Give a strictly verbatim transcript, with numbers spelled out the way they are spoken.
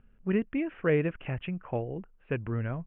"Would it be afraid of catching cold?" said Bruno.